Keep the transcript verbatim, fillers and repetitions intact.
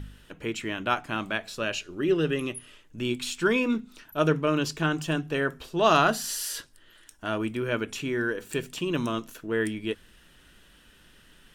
Patreon.com backslash reliving the extreme. Other bonus content there. Plus, uh, we do have a tier at fifteen a month where you get